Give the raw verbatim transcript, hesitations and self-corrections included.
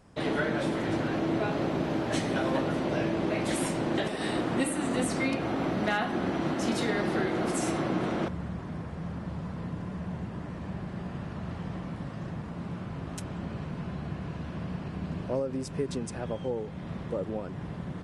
Thank you very much for your time. You're welcome. Have a wonderful day. Thanks. This is Discrete Math Teacher Approved. All of these pigeons have a hole but one.